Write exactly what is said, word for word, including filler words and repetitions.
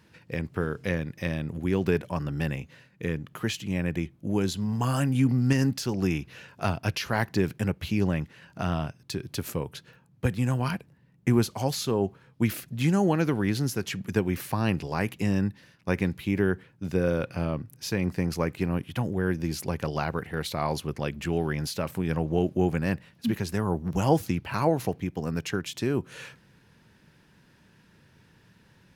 and per, and and wielded on the many. And Christianity was monumentally uh, attractive and appealing uh, to to folks. But you know what? It was also we. Do you know one of the reasons that you, that we find like in like in Peter the um, saying things like, you know, you don't wear these like elaborate hairstyles with like jewelry and stuff, you know, wo- woven in. It's because there were wealthy, powerful people in the church too.